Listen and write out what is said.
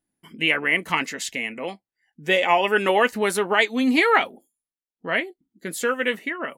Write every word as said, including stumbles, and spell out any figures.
the Iran-Contra scandal, that Oliver North was a right-wing hero, right? Conservative hero.